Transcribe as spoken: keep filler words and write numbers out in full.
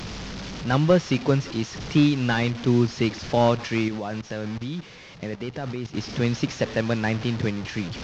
Number sequence is T nine two six four three one seven B and the database is twenty-sixth September nineteen twenty-three.